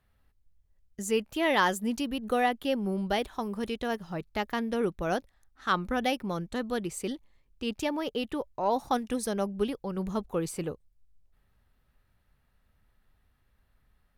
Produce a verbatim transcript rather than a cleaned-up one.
যেতিয়া ৰাজনীতিবিদগৰাকীয়ে মুম্বাইত সংঘটিত এক হত্যাকাণ্ডৰ ওপৰত সাম্প্ৰদায়িক মন্তব্য দিছিল তেতিয়া মই এইটো অসন্তোষজনক বুলি অনুভৱ কৰিছিলোঁ।